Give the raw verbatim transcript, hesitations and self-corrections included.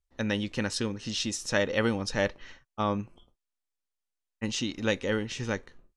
and then you can assume he, she's inside everyone's head. Um, and she like every she's like,